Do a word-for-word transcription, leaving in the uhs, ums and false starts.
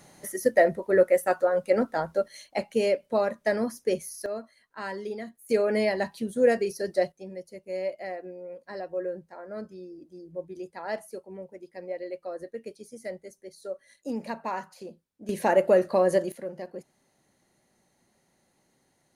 Allo stesso tempo quello che è stato anche notato è che portano spesso all'inazione, alla chiusura dei soggetti invece che ehm, alla volontà, no? di, di mobilitarsi o comunque di cambiare le cose, perché ci si sente spesso incapaci di fare qualcosa di fronte a questo.